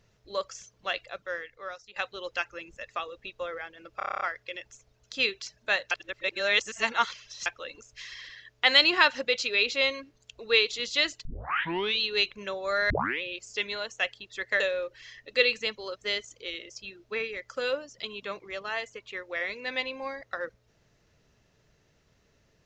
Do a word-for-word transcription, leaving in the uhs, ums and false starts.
looks like a bird, or else you have little ducklings that follow people around in the park, and it's cute, but the regulars is not ducklings. And then you have habituation, which is just you ignore a stimulus that keeps recurring. So a good example of this is you wear your clothes and you don't realize that you're wearing them anymore, or